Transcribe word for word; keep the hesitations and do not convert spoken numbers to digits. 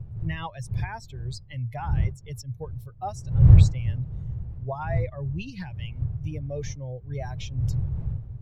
now as pastors and guides, it's important for us to understand, why are we having the emotional reaction to